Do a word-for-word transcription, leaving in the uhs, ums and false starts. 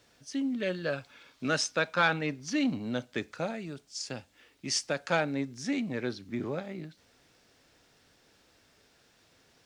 Дзынь-ля-ля, на стаканы дзынь натыкаются, и стаканы дзынь разбивают.